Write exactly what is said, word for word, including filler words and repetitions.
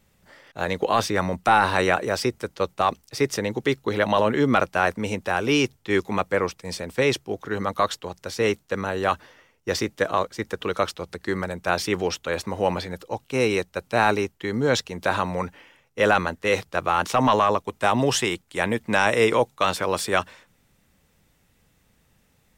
ää, niin kuin asia mun päähän ja, ja sitten tota, sit se niin kuin pikkuhiljaa mä aloin ymmärtää, että mihin tämä liittyy, kun mä perustin sen Facebook-ryhmän kaksituhattaseitsemän ja, ja sitten, a, sitten tuli kaksituhattakymmenen tämä sivusto ja sitten mä huomasin, että okei, että tämä liittyy myöskin tähän mun elämän tehtävään samalla lailla kuin tämä musiikki ja nyt nämä ei olekaan sellaisia